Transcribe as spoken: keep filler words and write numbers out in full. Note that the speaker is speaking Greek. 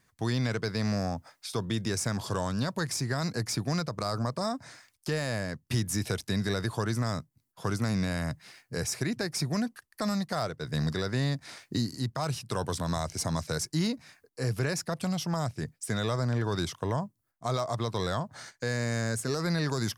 που είναι ρε παιδί μου στο μπι ντι ες εμ χρόνια, που εξηγάν, εξηγούν τα πράγματα και πι τζι θερτίν, δηλαδή χωρίς να, χωρίς να είναι αισχρή, τα εξηγούν κανονικά ρε παιδί μου. Δηλαδή υπάρχει τρόπος να μάθεις άμα θες, ή ε, βρες κάποιον να σου μάθει. Στην Ελλάδα είναι λίγο δύσκολο, αλλά απλά το λέω. Ε, στην Ελλάδα είναι λίγο δύσκολο.